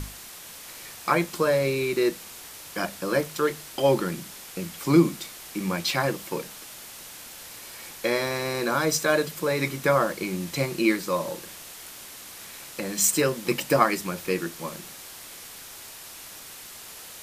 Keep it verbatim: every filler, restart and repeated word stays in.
I played it, uh, electric organ and flute in my childhood. And I started to play the guitar in ten years old. And still the guitar is my favorite one.